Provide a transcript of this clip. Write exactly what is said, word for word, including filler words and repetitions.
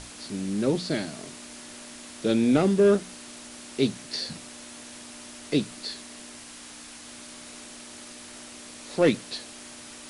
It's no sound. The number eight. Eight. Freight.